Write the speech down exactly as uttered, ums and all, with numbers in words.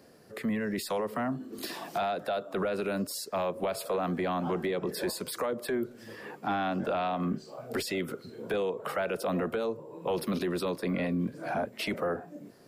community solar farm uh, that the residents of Westville and beyond would be able to subscribe to and um, receive bill credits on their bill, ultimately resulting in uh, cheaper